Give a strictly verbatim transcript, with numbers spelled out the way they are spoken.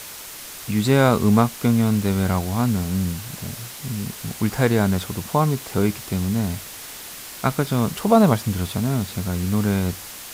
유재하 음악경연대회라고 하는 네, 울타리 안에 저도 포함이 되어 있기 때문에 아까 저 초반에 말씀드렸잖아요. 제가 이 노래